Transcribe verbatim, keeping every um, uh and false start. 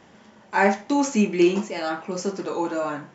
I have two siblings and I'm closer to the older one